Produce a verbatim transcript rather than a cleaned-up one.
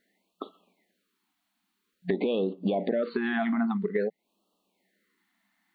¿De qué? ¿Ya probaste algunas hamburguesas?